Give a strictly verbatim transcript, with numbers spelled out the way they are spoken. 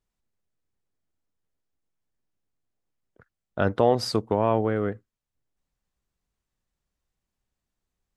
Intense, Sokora, ouais, ouais.